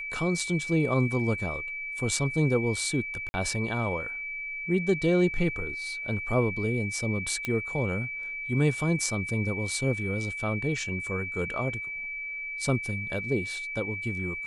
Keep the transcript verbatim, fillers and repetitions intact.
constantly on the lookout for something that will suit the passing hour. Read the daily papers, and probably in some obscure corner you may find something that will serve you as a foundation for a good article, something, at least, that will give you a